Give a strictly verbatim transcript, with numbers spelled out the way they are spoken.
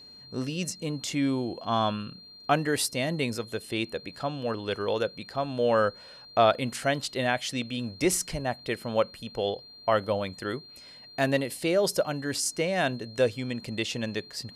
leads into um, understandings of the faith that become more literal, that become more uh, entrenched in actually being disconnected from what people are going through. And then it fails to understand the human condition and the